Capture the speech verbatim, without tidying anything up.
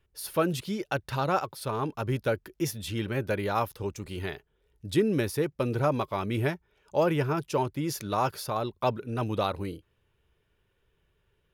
Sponge की अठारह अक़साम अभी तक इस झील में दरियाफ़्त हो चुकी हैं, जिनमें से पंद्रह मक़ामी हैं और यहाँ चौंतीस लाख साल क़ब्ल नमूदार हुईं।